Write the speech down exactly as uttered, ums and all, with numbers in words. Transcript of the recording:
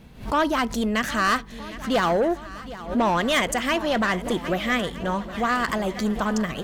ก็ยากินนะคะเดี๋ยวหมอเนี่ยจะให้พยาบาลติดไว้ให้เนาะว่าอะไรกินตอนไหน